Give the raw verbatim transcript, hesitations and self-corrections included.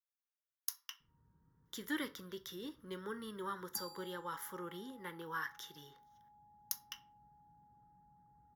Kithure Kindiki ni munini wa mutongoria wa bururi na ni wakiri.